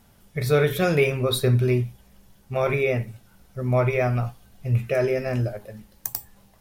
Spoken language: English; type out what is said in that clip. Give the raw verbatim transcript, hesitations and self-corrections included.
Its original name was simply "Maurienne" or "Mauriana" in Italian and Latin.